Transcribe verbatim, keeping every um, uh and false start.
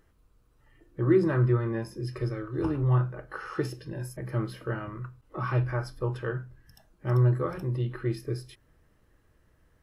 The reason I'm doing this is because I really want that crispness that comes from a high pass filter. And I'm going to go ahead and decrease this to